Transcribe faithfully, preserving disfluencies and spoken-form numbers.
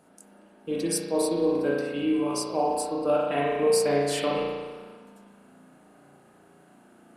It is possible that he was also the Anglo-Saxon